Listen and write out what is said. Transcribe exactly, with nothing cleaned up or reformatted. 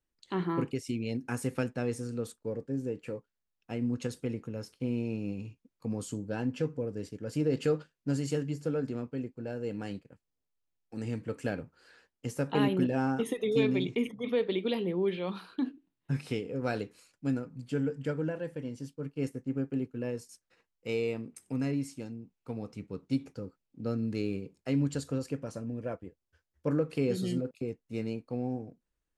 Ajá. porque si bien hace falta a veces los cortes, de hecho, hay muchas películas que, como su gancho, por decirlo así, de hecho, no sé si has visto la última película de Minecraft, un ejemplo claro. Esta Ay, no. película Ese tipo de peli- tiene, ese tipo de películas le huyo. ok, vale, bueno, yo, lo- yo hago las referencias porque este tipo de película es eh, una edición como tipo TikTok, donde hay muchas cosas que pasan muy rápido, por lo que eso es Ujú. lo que tiene como